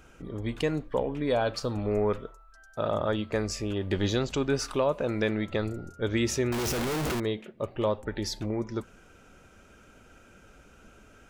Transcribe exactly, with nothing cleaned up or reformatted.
We can probably add some more uh, you can see divisions to this cloth, and then we can resim this again to make a cloth pretty smooth look.